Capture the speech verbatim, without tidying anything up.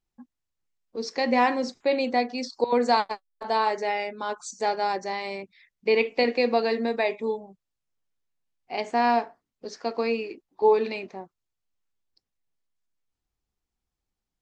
उसका ध्यान उस पे नहीं था कि स्कोर ज्यादा आ जाए, मार्क्स ज्यादा आ जाए, डायरेक्टर के बगल में बैठूं, ऐसा उसका कोई गोल नहीं था।